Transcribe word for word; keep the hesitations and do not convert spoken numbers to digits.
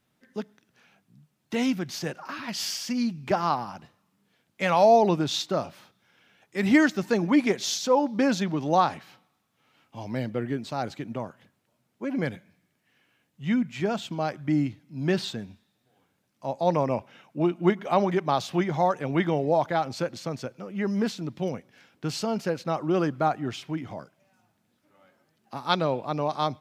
Look, David said, I see God in all of this stuff. And here's the thing. We get so busy with life. Oh, man, better get inside. It's getting dark. Wait a minute. You just might be missing. Oh, oh no, no. We, we, I'm going to get my sweetheart, and we're going to walk out and set the sunset. No, you're missing the point. The sunset's not really about your sweetheart. I, I know, I know. I'm,